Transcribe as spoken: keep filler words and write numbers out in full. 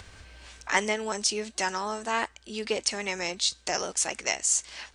And then once you've done all of that, you get to an image that looks like this.